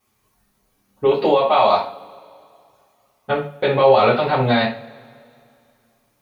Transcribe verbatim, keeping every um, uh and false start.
รู้ตัวเปล่าอ่ะแล้วเป็นเบาหวานแล้วต้องทำไง